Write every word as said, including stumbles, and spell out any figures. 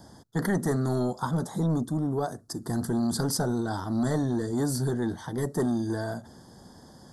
فكرة انه احمد حلمي طول الوقت كان في المسلسل عمال يظهر الحاجات ال-